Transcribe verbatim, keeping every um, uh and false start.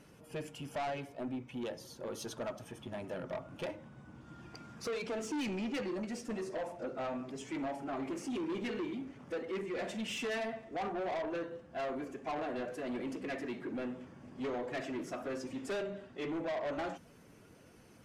fifty-five megabits per second. Oh, it's just gone up to fifty-nine thereabout. Okay. So you can see immediately. Let me just turn this off, uh, um, the stream off now. You can see immediately that if you actually share one wall outlet uh, with the power line adapter and your interconnected equipment, your connection rate suffers. If you turn a mobile or non